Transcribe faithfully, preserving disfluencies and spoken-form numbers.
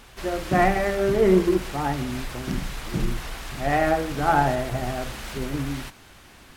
the very fine country as I have been.